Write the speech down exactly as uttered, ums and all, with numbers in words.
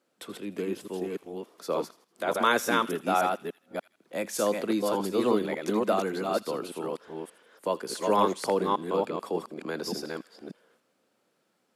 two, three days full. So that's my sample. X L three songs, those are only like three dollars in the stores. Fucking strong, potent, fucking cold medicine in them.